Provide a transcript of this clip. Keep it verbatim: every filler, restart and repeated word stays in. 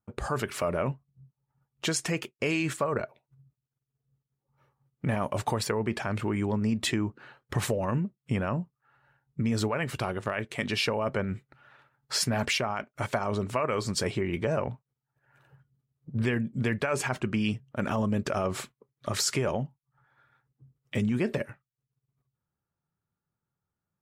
a perfect photo. Just take a photo. Now, of course, there will be times where you will need to perform, you know. Me as a wedding photographer, I can't just show up and snapshot a thousand photos and say, here you go. There, there does have to be an element of, of skill, and you get there.